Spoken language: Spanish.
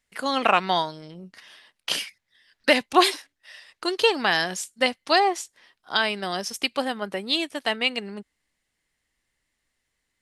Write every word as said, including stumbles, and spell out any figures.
Con Ramón. Después, ¿con quién más? Después, ay no, esos tipos de montañita también. Que no me-